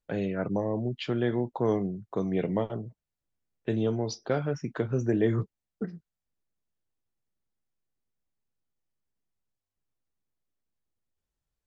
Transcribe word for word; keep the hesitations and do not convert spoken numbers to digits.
eh, armaba mucho Lego con, con mi hermano. Teníamos cajas y cajas de Lego.